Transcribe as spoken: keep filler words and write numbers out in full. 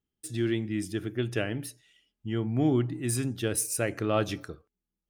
during these difficult times, your mood isn't just psychological.